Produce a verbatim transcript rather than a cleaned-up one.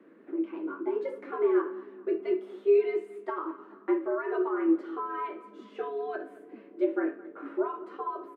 from Kmart. They just come out with the cutest stuff. I'm forever buying tights, shorts, different crop tops.